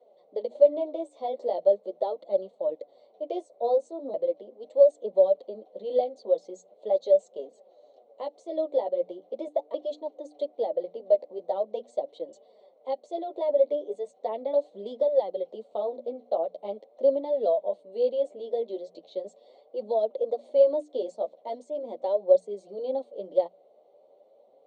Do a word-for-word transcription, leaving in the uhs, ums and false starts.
The defendant is held liable without any fault. It is also no liability which was evolved in Reliance versus Fletcher's case. Absolute liability. It is the application of the strict liability but without the exceptions. Absolute liability is a standard of legal liability found in tort and criminal law of various legal jurisdictions evolved in the famous case of M C Mehta versus Union of India